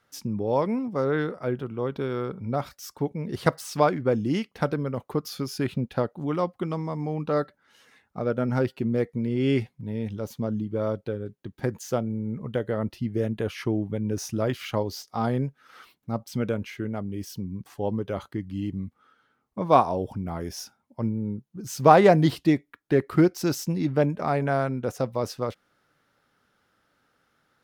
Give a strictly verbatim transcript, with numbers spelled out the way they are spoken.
nächsten Morgen, weil alte Leute nachts gucken. Ich habe es zwar überlegt, hatte mir noch kurzfristig einen Tag Urlaub genommen am Montag, aber dann habe ich gemerkt, nee, nee, lass mal lieber, da- du pennst dann unter Garantie während der Show, wenn du es live schaust, ein. Und habe es mir dann schön am nächsten Vormittag gegeben. War auch nice. Und es war ja nicht der, der kürzesten Event einer, deshalb war es